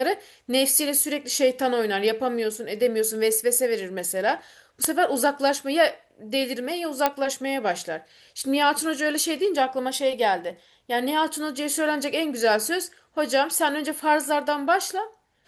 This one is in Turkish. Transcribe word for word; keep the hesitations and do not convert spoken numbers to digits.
nefsiyle sürekli şeytan oynar. Yapamıyorsun, edemiyorsun, vesvese verir mesela. Bu sefer uzaklaşmaya, delirmeye ya uzaklaşmaya başlar. Şimdi Nihat'ın Hoca öyle şey deyince aklıma şey geldi. Yani Nihat'ın Hoca'ya söylenecek en güzel söz: hocam sen önce farzlardan başla.